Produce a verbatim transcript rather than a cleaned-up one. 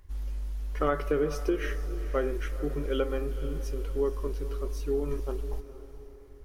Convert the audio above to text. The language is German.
Charakteristisch bei den Spurenelementen sind hohe Konzentrationen an